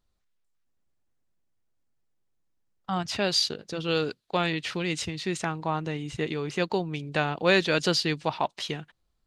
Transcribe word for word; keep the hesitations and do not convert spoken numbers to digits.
嗯，确实，就是关于处理情绪相关的一些，有一些共鸣的，我也觉得这是一部好片。